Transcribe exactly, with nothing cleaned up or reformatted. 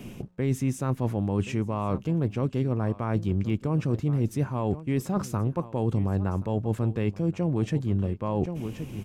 卑斯山火服務處話，經歷咗幾個禮拜炎熱乾燥天氣之後，預測省北部同埋南部部分地區將會出現雷暴。